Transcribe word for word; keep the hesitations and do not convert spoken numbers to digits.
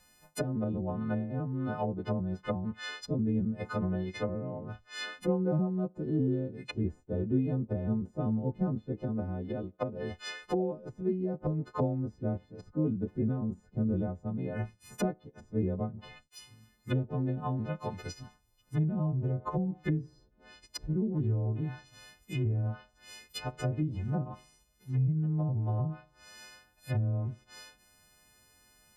Gamla lån med en avbetalningsplan som din ekonomi klarar av. För om du hamnat i klister, du är inte ensam och kanske kan det här hjälpa dig. På svea punkt com slash skuldfinans kan du läsa mer. Tack Sveabank. Vet om min andra kompis? Min andra kompis tror jag är Katarina. Min mamma. Eh,